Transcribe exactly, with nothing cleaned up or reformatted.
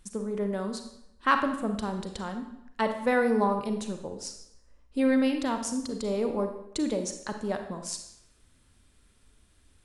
as the reader knows, happened from time to time, at very long intervals. He remained absent a day or two days at the utmost.